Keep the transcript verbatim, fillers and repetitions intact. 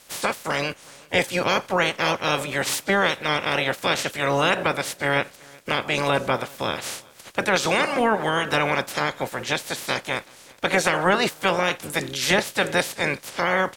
suffering if you operate out of your spirit, not out of your flesh. If you're led by the Spirit, not being led by the flesh. But there's one more word that I want to tackle for just a second, because I really feel like the gist of this entire